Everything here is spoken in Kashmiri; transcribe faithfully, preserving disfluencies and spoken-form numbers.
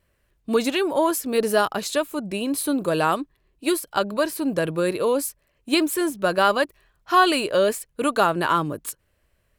مُجرِم اوس مرزا اشرف الدین سُنٛد غۄلام یُس اکبر سُنٛد دربٲری اوس ییٚمۍ سٕنٛز بغاوت حالٕے ٲس رُکاونہٕ آمٕژ۔